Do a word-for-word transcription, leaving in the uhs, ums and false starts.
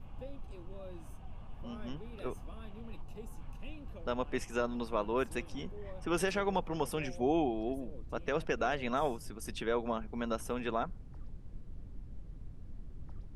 Uhum. Dar uma pesquisada nos valores aqui. Se você achar alguma promoção de voo ou até hospedagem lá, ou se você tiver alguma recomendação de lá,